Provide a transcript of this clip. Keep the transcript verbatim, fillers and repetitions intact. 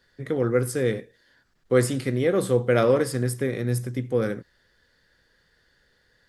Tienen que volverse, pues, ingenieros o operadores en este, en este tipo de...